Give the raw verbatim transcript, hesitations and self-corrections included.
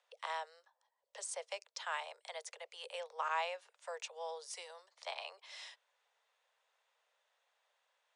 m Pacific time, and it's going to be a live virtual Zoom thing.